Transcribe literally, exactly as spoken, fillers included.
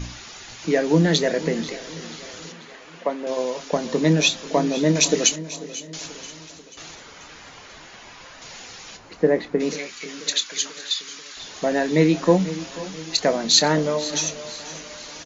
y algunas de repente. Cuando, cuanto menos, cuando menos te los... Esta es la experiencia de muchas personas. Van al médico, estaban sanos,